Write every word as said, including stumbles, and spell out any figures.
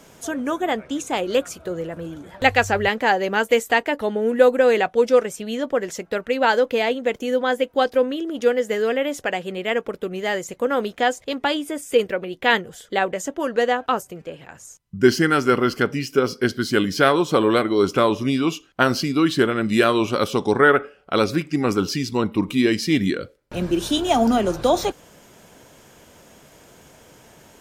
no garantiza el éxito de la medida. La Casa Blanca además destaca como un logro el apoyo recibido por el sector privado, que ha invertido más de cuatro mil millones de dólares para generar oportunidades económicas en países centroamericanos. Laura Sepúlveda, Austin, Texas. Decenas de rescatistas especializados a lo largo de Estados Unidos han sido y serán enviados a socorrer a las víctimas del sismo en Turquía y Siria. En Virginia, uno de los doce